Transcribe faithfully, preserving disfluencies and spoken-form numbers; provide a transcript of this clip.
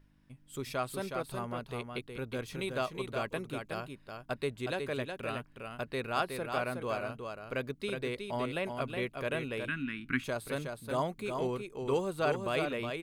ਸੁਸ਼ਾਸਨ ਪ੍ਰਥਾਵਾਂ ਤੇ ਇੱਕ ਪ੍ਰਦਰਸ਼ਨੀ ਦਾ ਉਦਘਾਟਨ ਕੀਤਾ ਅਤੇ ਜ਼ਿਲ੍ਹਾ ਕਲੈਕਟਰਾਂ ਅਤੇ ਰਾਜ ਸਰਕਾਰਾਂ ਦੁਆਰਾ ਪ੍ਰਗਤੀ ਦੇ ਔਨਲਾਈਨ ਅਪਡੇਟ ਕਰਨ ਲਈ ਪ੍ਰਸ਼ਾਸਨ ਗਾਓਂ ਕੀ ਔਰ ਦੋ ਹਜ਼ਾਰ ਬਾਈ ਲਈ